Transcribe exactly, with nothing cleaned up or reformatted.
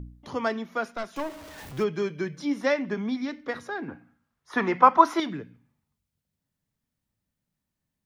manifestation de, de, de dizaines, de milliers de personnes. Ce n'est pas possible.